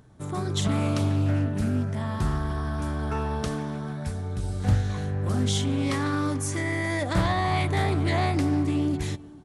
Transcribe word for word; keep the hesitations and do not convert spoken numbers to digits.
风吹雨打，我需要自爱的原地。